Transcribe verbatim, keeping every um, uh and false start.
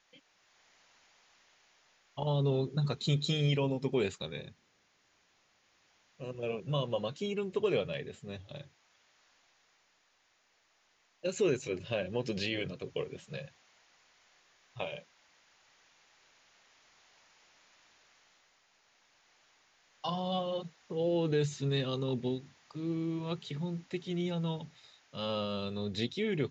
ああの、なんか金、金色のとこですかね。あ、なるほど。まあまあまあ、金色のとこではないですね。はい。いや、そうです、そうです。はい。もっと自由なところですね。はい。ああ、そうですね。あの、僕は基本的にあの、あの、持久力